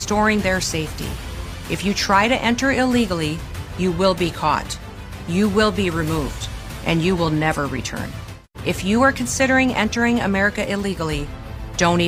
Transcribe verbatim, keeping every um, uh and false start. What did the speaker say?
restoring their safety. If you try to enter illegally, you will be caught, you will be removed, and you will never return. If you are considering entering America illegally, don't even